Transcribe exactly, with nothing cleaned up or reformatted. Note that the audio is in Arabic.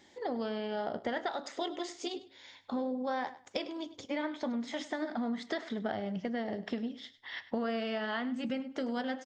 وتلاتة أطفال بُصّي، هو ابني الكبير عنده تمنتاشر سَنة، هو مش طفل بقى يعني كده كبير، وعندي بنت وولد